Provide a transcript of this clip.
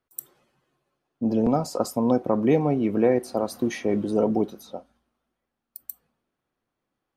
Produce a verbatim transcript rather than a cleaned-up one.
Для нас основной проблемой является растущая безработица.